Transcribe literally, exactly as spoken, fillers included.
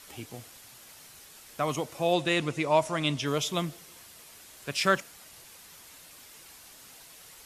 people. That was what Paul did with the offering in Jerusalem. The church